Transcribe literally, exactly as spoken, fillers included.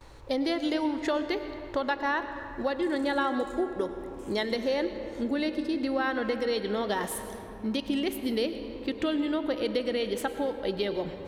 e nder lewru colte to Dakar waɗino ñalawma ɓuuɓɗo ñande heen ngulekiki diwano degré ji nogas ndeki lesdi nde ki tolnino ko e degré ji sappo e jeegom